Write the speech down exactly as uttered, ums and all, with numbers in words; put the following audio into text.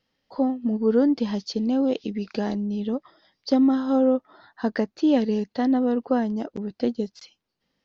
ko mu Burundi hakenewe ibiganiro by'amahoro hagati ya Leta n'abarwanya ubutegetsi